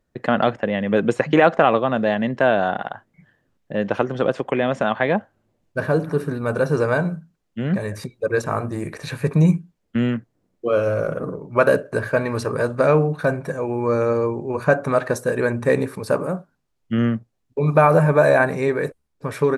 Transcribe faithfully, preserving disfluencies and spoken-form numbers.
كمان اكتر يعني. ب- بس احكي لي اكتر على غانا ده. يعني انت دخلت مسابقات في الكليه مثلا او حاجه؟ دخلت في المدرسة زمان، امم. كانت في مدرسة عندي اكتشفتني امم. و- وبدأت تدخلني مسابقات بقى، وخدت و- وخدت مركز تقريبا تاني في مسابقة. امم. ومن بعدها بقى يعني ايه بقيت مشهور